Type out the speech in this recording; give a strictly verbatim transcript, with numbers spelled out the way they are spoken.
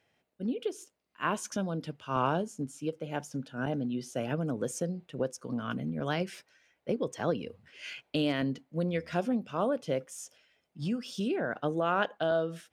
When you just ask someone to pause and see if they have some time and you say, I want to listen to what's going on in your life, they will tell you. And when you're covering politics, you hear a lot of